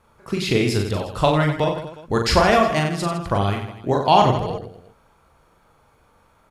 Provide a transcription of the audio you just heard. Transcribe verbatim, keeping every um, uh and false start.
Clichés adult coloring book, or try out Amazon Prime or Audible.